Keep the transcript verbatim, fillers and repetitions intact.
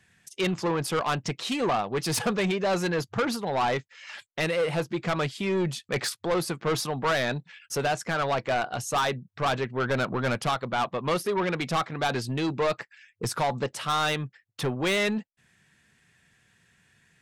influencer on tequila, which is something he does in his personal life, and it has become a huge explosive personal brand. So that's kind of like a, a side project we're gonna we're gonna talk about, but mostly we're gonna be talking about his new book. It's called The Time to Win.